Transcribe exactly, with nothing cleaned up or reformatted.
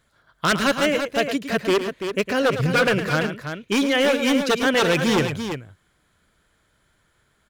ᱟᱸᱫᱷᱟᱛᱮ ᱛᱟᱹᱠᱤᱡ ᱠᱷᱟᱹᱛᱤᱨ ᱮᱠᱟᱞᱮ ᱵᱷᱤᱸᱫᱟᱹᱲᱮᱱ ᱠᱷᱟᱱ ᱤᱧ ᱟᱭᱳ ᱤᱧ ᱪᱮᱛᱟᱱᱮ ᱨᱟᱹᱜᱤᱭᱮᱱᱟ ᱾